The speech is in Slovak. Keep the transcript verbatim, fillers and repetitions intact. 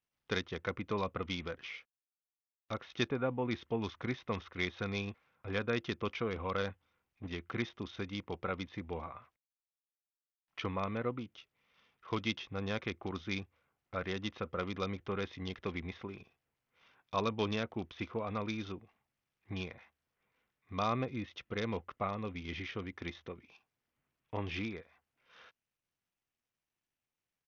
tretia kapitola, prvý verš. Ak ste teda boli spolu s Kristom vzkriesení, hľadajte to, čo je hore, kde Kristus sedí po pravici Boha. Čo máme robiť? Chodiť na nejaké kurzy a riadiť sa pravidlami, ktoré si niekto vymyslí? Alebo nejakú psychoanalýzu? Nie. Máme ísť priamo k Pánovi Ježišovi Kristovi. On žije.